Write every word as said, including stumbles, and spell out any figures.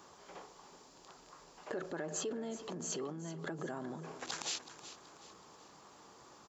Корпоративная пенсионная программа.